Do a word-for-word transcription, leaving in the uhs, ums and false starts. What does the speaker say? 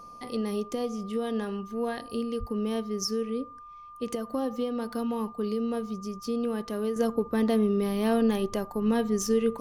inahitaji jua na mvua ili kumea vizuri, itakuwa vyema kama wakulima vijijini wataweza kupanda mimea yao na itakomaa vizuri.